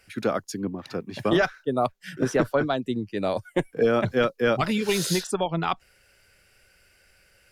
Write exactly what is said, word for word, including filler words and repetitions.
Computeraktien gemacht hat, nicht wahr? Ja, genau. Das ist ja voll mein Ding, genau. Ja, ja, ja. Mache ich übrigens nächste Woche ein Ab.